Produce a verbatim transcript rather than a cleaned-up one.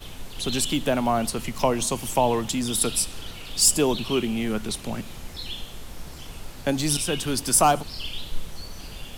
So just keep that in mind. So if you call yourself a follower of Jesus, that's still including you at this point. And Jesus said to his disciples,